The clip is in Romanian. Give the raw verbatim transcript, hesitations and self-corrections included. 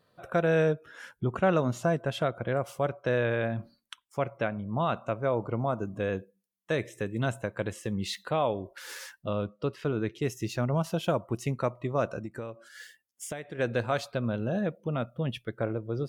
care lucra la un site așa, care era foarte, foarte animat, avea o grămadă de texte din astea care se mișcau, tot felul de chestii și am rămas așa puțin captivat. Adică site-urile de H T M L până atunci pe care le văzut